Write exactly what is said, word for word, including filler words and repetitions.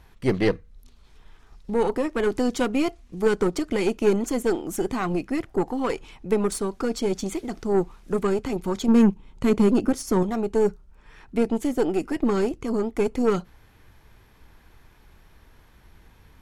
kiểm điểm. Bộ Kế hoạch và Đầu tư cho biết vừa tổ chức lấy ý kiến xây dựng dự thảo nghị quyết của Quốc hội về một số cơ chế chính sách đặc thù đối với Thành phố Hồ Chí Minh thay thế nghị quyết số năm mươi tư. Việc xây dựng nghị quyết mới theo hướng kế thừa